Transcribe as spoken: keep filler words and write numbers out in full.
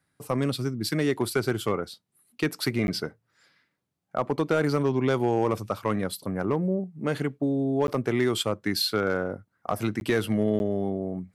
θα μείνω σε αυτή την πισίνα για είκοσι τέσσερις ώρες. Και έτσι ξεκίνησε. Από τότε άρχισα να το δουλεύω όλα αυτά τα χρόνια στο μυαλό μου, μέχρι που όταν τελείωσα τις ε, αθλητικές μου